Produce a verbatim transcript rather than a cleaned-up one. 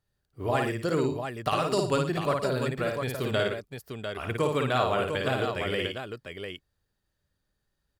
వాళ్ళిద్దరూ తలతో బంతిని కొట్టాలని ప్రయత్నిస్తుంటారు. అనుకోకుండా వాళ్ళ పెదాలు తగిలాయి.